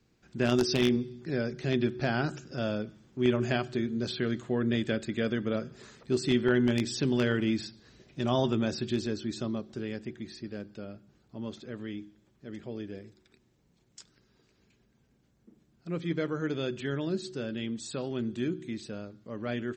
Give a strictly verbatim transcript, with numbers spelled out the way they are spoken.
down the same uh, kind of path. Uh, we don't have to necessarily coordinate that together, but uh, you'll see very many similarities in all of the messages as we sum up today. I think we see that uh, almost every every holy day. I don't know if you've ever heard of a journalist uh, named Selwyn Duke. He's a, a writer